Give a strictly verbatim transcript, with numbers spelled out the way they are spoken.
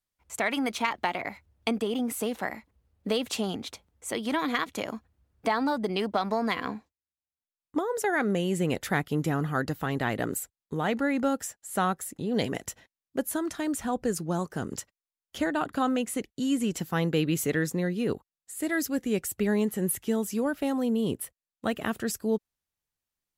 starting the chat better, and dating safer. They've changed, so you don't have to. Download the new Bumble now. Moms are amazing at tracking down hard-to-find items. Library books, socks, you name it. But sometimes help is welcomed. Care dot com makes it easy to find babysitters near you. Sitters with the experience and skills your family needs, like after-school